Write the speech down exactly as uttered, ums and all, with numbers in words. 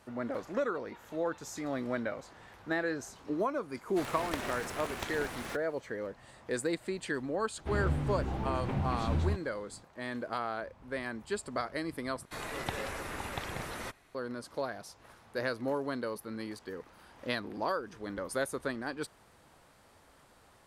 windows, literally floor to ceiling windows. And that is one of the cool calling cards of a Cherokee travel trailer, is they feature more square foot of uh, windows and uh, than just about anything else in this class that has more windows than these do, and large windows. That's the thing, not just